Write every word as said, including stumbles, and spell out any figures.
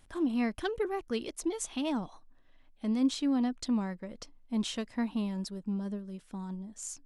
Come here, come directly, it's Miss Hale." And then she went up to Margaret and shook her hands with motherly fondness.